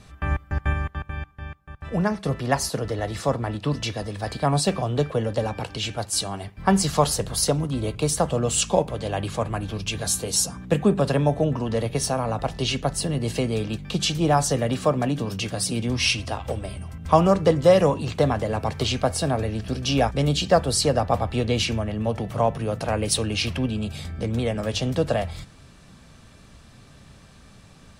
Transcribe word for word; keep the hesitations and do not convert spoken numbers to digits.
Un altro pilastro della riforma liturgica del Vaticano secondo è quello della partecipazione. Anzi, forse possiamo dire che è stato lo scopo della riforma liturgica stessa, per cui potremmo concludere che sarà la partecipazione dei fedeli che ci dirà se la riforma liturgica sia riuscita o meno. A onor del vero, il tema della partecipazione alla liturgia venne citato sia da Papa Pio decimo nel motu proprio tra le sollecitudini del millenovecentotre,